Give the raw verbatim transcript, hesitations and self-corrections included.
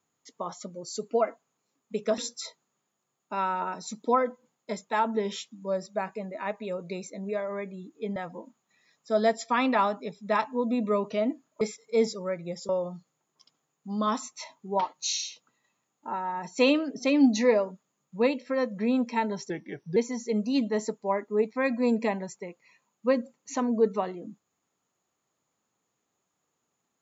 possible support, because uh, support established was back in the I P O days, and we are already in level. So let's find out if that will be broken. This is already a so must watch. Uh, same same drill. Wait for that green candlestick. If this is indeed the support, wait for a green candlestick with some good volume.